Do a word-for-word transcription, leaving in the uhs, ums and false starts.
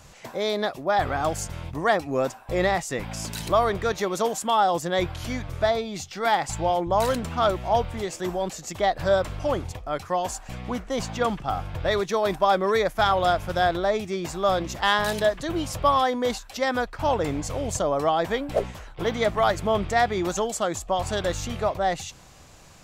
In, where else, Brentwood in Essex. Lauren Goodger was all smiles in a cute beige dress, while Lauren Pope obviously wanted to get her point across with this jumper. They were joined by Maria Fowler for their ladies' lunch, and uh, do we spy Miss Gemma Collins also arriving? Lydia Bright's mum Debbie was also spotted as she got their sh